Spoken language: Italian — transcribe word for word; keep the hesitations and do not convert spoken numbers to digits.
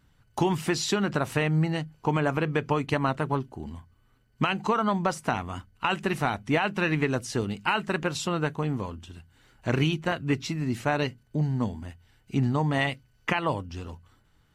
Confessione tra femmine, come l'avrebbe poi chiamata qualcuno. Ma ancora non bastava. Altri fatti, altre rivelazioni, altre persone da coinvolgere. Rita decide di fare un nome. Il nome è Calogero.